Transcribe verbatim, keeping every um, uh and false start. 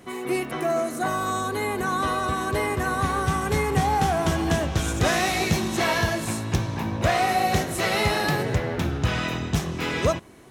It goes on and on and on and on. Strangers waiting.